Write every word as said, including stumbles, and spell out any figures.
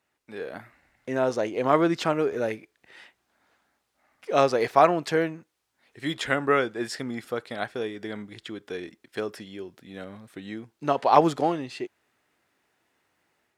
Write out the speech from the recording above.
Yeah. And I was like, am I really trying to, like, I was like, if I don't turn. If you turn, bro, it's going to be fucking, I feel like they're going to hit you with the fail to yield, you know, for you. No, but I was going and shit.